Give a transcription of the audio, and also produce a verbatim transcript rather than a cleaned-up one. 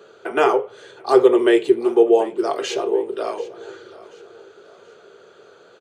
And now, I'm going to make him number one without a shadow of a doubt.